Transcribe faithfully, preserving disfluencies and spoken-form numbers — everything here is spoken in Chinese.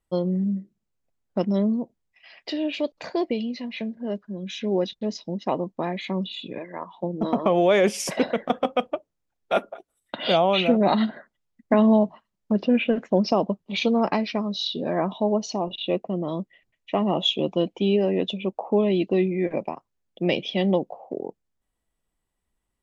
嗯，可能就是说特别印象深刻的，可能是我这个从小都不爱上学，然后呢，我也是。然后呢？是吧？然后我就是从小都不是那么爱上学，然后我小学可能上小学的第一个月就是哭了一个月吧，每天都哭。